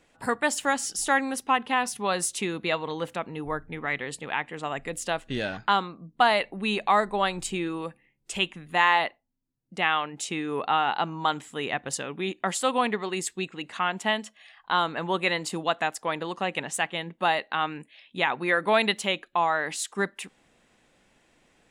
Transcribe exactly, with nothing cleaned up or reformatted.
purpose for us starting this podcast was to be able to lift up new work, new writers, new actors, all that good stuff. Yeah. Um, but we are going to take that down to uh, a monthly episode. We are still going to release weekly content, um, and we'll get into what that's going to look like in a second. But um, yeah, we are going to take our script